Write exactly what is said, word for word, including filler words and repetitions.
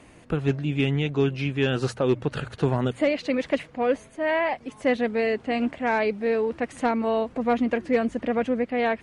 sprawiedliwie, niegodziwie zostały potraktowane. Chcę jeszcze mieszkać w Polsce i chcę, żeby ten kraj był tak samo poważnie traktujący prawa człowieka jak